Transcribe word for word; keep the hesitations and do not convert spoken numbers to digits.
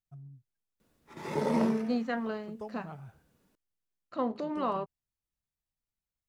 อืมอืมดีจังเลยคุณตุ้มค่ะล่ะของตุ้มเหรอ คุณตุ้ม